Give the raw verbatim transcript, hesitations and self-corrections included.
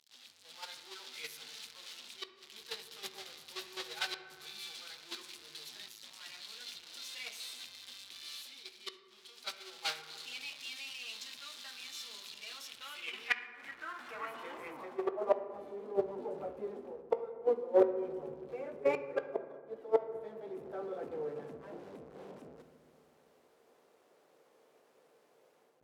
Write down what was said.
Omar Angulo eso. Twitter estoy con el código de área, Omar Angulo quinientos tres. Omar Angulo quinientos tres. Sí, y en YouTube también Omar Angulo. ¿Tiene, tiene en YouTube también sus videos y todo? ¿Tiene canal en YouTube? Qué bueno. Este video lo vamos a compartir por todo el mundo. Perfecto. Que todos estén felicitando a la que buena.